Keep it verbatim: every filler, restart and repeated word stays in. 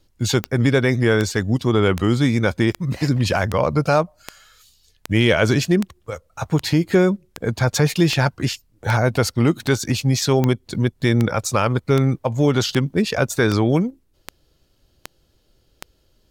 ist jetzt, entweder denken die, das ist der Gute oder der Böse, je nachdem, wie sie mich eingeordnet haben. Nee, also ich nehme Apotheke, äh, tatsächlich habe ich halt das Glück, dass ich nicht so mit mit den Arzneimitteln, obwohl das stimmt nicht, als der Sohn